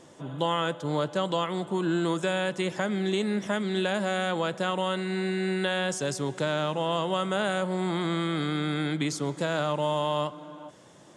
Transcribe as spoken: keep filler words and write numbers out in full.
وضعت وتضع كل ذات حمل حملها وترى الناس سكارى وما هم بسكارى